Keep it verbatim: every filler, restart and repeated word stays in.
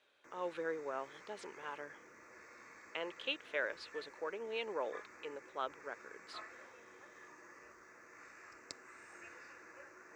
Oh, very well. It doesn't matter. And Kate Ferris was accordingly enrolled in the club records.